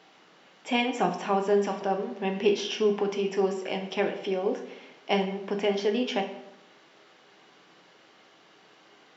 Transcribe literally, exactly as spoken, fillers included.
Tens of thousands of them rampage through potatoes and carrot fields and potentially threaten